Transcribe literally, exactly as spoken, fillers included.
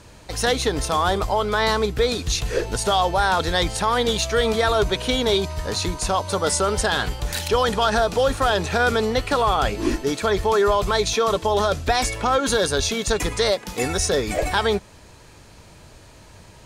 Relaxation time on Miami Beach. The star wowed in a tiny string yellow bikini as she topped up a suntan. Joined by her boyfriend Herman Nikolai, the twenty-four-year-old made sure to pull her best poses as she took a dip in the sea. Having